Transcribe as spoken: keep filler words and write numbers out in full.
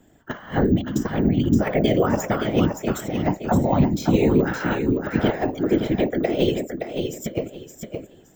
Um, I'm reading like I did last night. You see, I'm going to uh, get up into different days, different days, days, days.